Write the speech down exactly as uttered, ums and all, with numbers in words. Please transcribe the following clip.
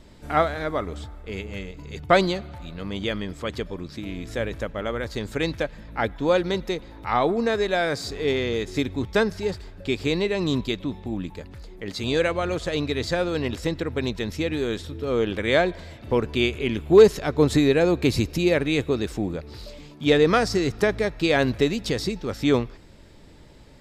Ábalos, eh, eh, España, y no me llamen facha por utilizar esta palabra, se enfrenta actualmente a una de las eh, circunstancias que generan inquietud pública. El señor Ábalos ha ingresado en el centro penitenciario del Soto del Real porque el juez ha considerado que existía riesgo de fuga. Y además se destaca que ante dicha situación